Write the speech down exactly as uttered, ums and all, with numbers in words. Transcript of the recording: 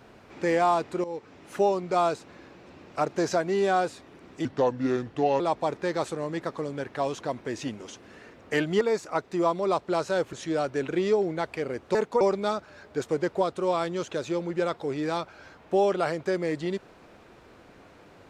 teatro, fondas, artesanías y también toda la parte gastronómica con los mercados campesinos. El miércoles activamos la plaza de Ciudad del Río, una que retorna después de cuatro años, que ha sido muy bien acogida por la gente de Medellín.